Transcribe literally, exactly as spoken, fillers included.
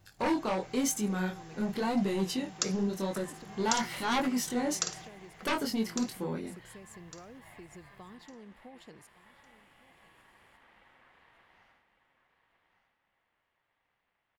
Ook al is die maar een klein beetje, ik noem het altijd laaggradige stress, dat is niet goed voor je.